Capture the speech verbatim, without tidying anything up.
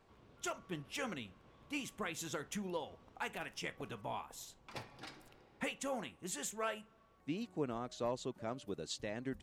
Jumpin' Jiminy! These prices are too low. I gotta check with the boss. Hey, Tony, is this right? The Equinox also comes with a standard